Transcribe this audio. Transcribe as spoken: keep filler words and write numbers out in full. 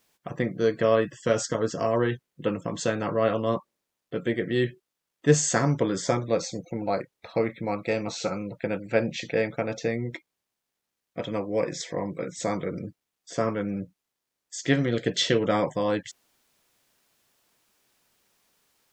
I think the guy, the first guy was Ari. I don't know if I'm saying that right or not, but big up you. This sample is sounded like some kind of like Pokemon game or something, like an adventure game kind of thing. I don't know what it's from, but it's sounding, sounding, it's giving me like a chilled out vibe.